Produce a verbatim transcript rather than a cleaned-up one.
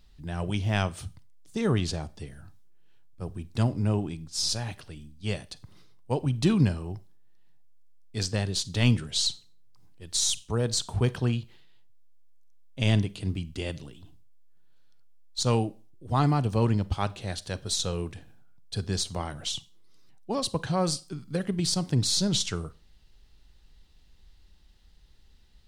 Now, we have theories out there, but we don't know exactly yet. What we do know is that it's dangerous. It spreads quickly, and it can be deadly. So why am I devoting a podcast episode to this virus? Well, it's because there could be something sinister